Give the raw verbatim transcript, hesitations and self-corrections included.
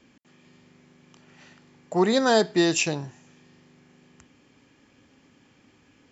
куриная печень